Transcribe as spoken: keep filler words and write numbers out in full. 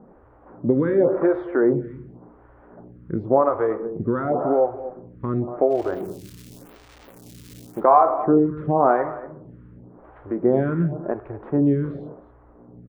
The way of history is one of a gradual unfolding. God, through time, began and continues